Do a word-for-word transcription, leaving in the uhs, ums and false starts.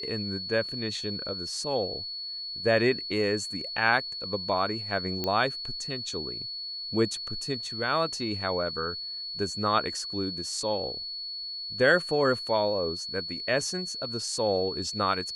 in the definition of the soul, that it is the act of a body having life potentially, which potentiality, however, does not exclude the soul. Therefore, it follows that the essence of the soul is not its